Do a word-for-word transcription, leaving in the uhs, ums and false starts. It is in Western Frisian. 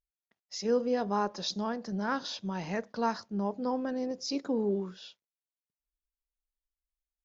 Sylvia waard de sneintenachts mei herklachten opnommen yn it sikehûs.